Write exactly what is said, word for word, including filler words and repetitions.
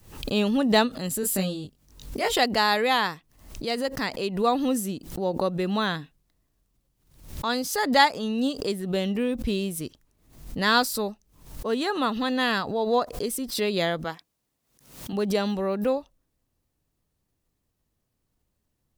Inhu dam nsesan yi. Yehwe gare a yeze ka eduo ho zi wo gobemu a. Onhye da nyi ezibanduru piizi. Naaso oye ma hwana wowo esikyire yareba. Mbojamborodo